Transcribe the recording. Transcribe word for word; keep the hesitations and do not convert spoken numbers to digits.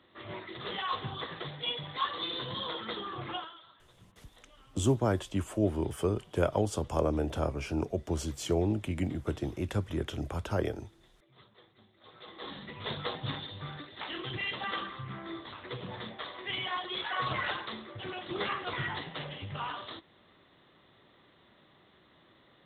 Soweit die Vorwürfe der außerparlamentarischen Opposition gegenüber den etablierten Parteien.